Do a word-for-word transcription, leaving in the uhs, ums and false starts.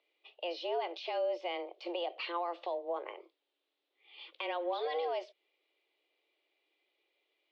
is you have chosen to be a powerful woman. And a woman who is